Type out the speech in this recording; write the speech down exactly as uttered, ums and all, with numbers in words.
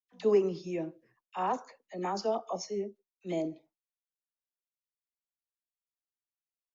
doing here? Asked another of the men.